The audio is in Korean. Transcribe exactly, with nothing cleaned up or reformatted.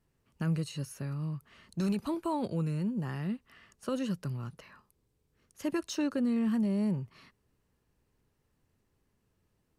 남겨주셨어요. 눈이 펑펑 오는 날 써주셨던 것 같아요. 새벽 출근을 하는